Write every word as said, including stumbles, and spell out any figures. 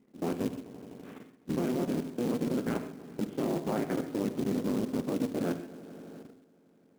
wasn't but it wasn't it wasn't going to happen. And so if I had a choice to be the bonus, if I just said